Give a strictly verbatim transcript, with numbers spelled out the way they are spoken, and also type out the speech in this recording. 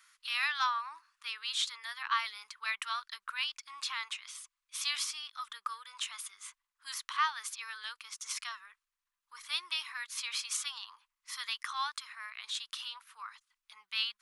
Ere long, they reached another island where dwelt a great enchantress, Circe of the Golden Tresses, whose palace Eurylochus discovered. Within they heard Circe singing, so they called to her and she came forth and bade